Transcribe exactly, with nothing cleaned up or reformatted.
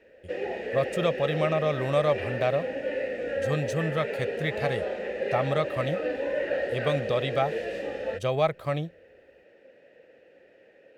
ପ୍ରଚୁର ପରିମାଣର ଲୁଣର ଭଣ୍ଡାର, ଝୁନଝୁନୁର ଖେତ୍ରିଠାରେ ତାମ୍ର ଖଣି ଏବଂ ଦରିବା, ଜୱାର ଖଣି ।